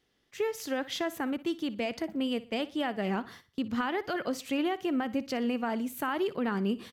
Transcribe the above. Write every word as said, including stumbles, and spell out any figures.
राष्ट्रीय सुरक्षा समिति की बैठक में यह तय किया गया कि भारत और ऑस्ट्रेलिया के मध्य चलने वाली सारी उड़ानें